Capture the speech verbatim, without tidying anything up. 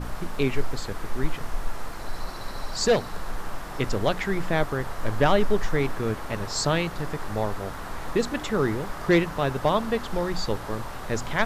the Asia-Pacific region. Silk. It's a luxury fabric, a valuable trade good, and a scientific marvel. This material, created by the Bombyx Mori silkworm, has